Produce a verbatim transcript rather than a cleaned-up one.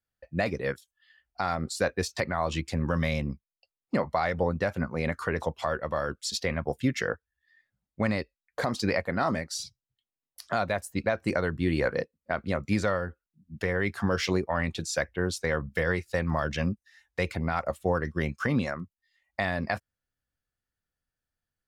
negative, um, so that this technology can remain, you know, viable indefinitely and a critical part of our sustainable future. When it comes to the economics, uh, that's the that's the other beauty of it. Uh, you know, these are very commercially oriented sectors. They are very thin margin. They cannot afford a green premium, and